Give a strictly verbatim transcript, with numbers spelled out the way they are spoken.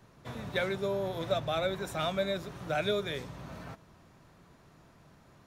ज्यावेळी तो होता बारावीचे सहा महिने झाले होते